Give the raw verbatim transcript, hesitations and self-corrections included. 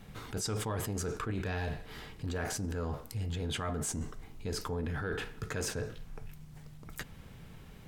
But so far, things look pretty bad in Jacksonville, and James Robinson is going to hurt because of it.